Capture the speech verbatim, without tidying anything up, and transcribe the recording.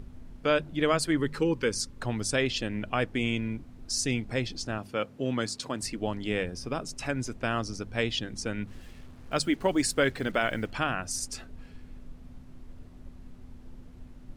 But, you know, as we record this conversation, I've been seeing patients now for almost twenty-one years. So that's tens of thousands of patients. And as we've probably spoken about in the past,